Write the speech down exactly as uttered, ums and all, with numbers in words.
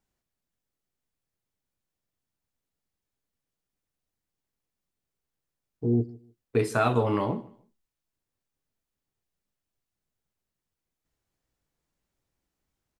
Uf, pesado, ¿no?